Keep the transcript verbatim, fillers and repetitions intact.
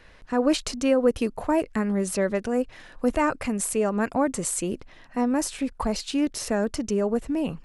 I wish to deal with you quite unreservedly, without concealment or deceit. I must request you so to deal with me.